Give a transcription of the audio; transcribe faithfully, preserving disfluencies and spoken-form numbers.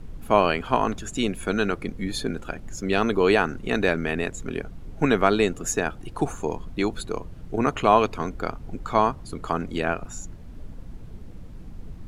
erfaring har Ann-Kristin funnet noen usunne trekk som gjerne går igjen i en del menighetsmiljø. Hun er veldig interessert i hvorfor de oppstår, og hun har klare tanker om hva som kan gjøres.